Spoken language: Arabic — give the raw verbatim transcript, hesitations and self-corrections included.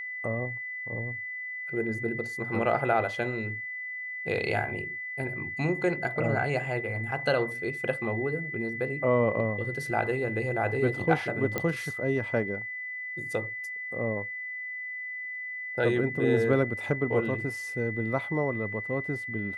اه اه بالنسبة لي بطاطس محمرة أحلى، علشان آه، يعني يعني ممكن أكلها مع اه أي حاجة، يعني حتى لو في فراخ موجودة بالنسبة لي اه اه البطاطس العادية اللي هي العادية دي بتخش أحلى من بتخش البطاطس. في اي حاجة. بالظبط. اه. طب انت طيب بالنسبة لك آه، بتحب قول لي. البطاطس باللحمة ولا بطاطس